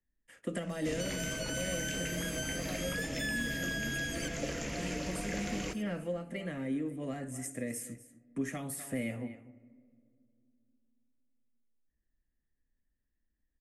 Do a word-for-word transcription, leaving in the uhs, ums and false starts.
Tô trabalhando, é, tô trabalhando aqui, aí eu consigo um tempinho, ah, vou lá treinar, aí eu vou lá, desestresso, puxar uns ferros.